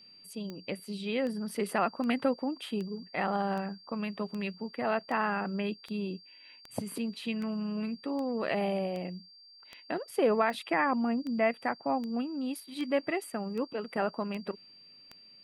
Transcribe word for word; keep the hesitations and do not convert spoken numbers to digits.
Sim, esses dias, não sei se ela comentou contigo. Ela comentou comigo que ela tá meio que se sentindo muito. eh, Eu não sei, eu acho que a mãe deve estar com algum início de depressão, viu? Pelo que ela comentou.